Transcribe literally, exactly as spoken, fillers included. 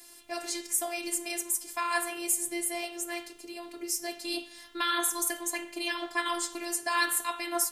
Eu acredito que são eles mesmos que fazem esses desenhos, né? Que criam tudo isso daqui. Mas você consegue criar um canal de curiosidades apenas